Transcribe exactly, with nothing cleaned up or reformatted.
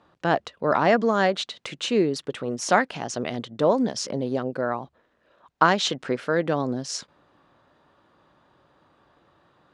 But were I obliged to choose between sarcasm and dullness in a young girl, I should prefer dullness.